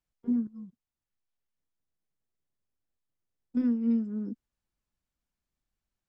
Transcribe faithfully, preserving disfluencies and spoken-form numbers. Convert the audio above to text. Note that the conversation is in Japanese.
うんうん。うんうんうん。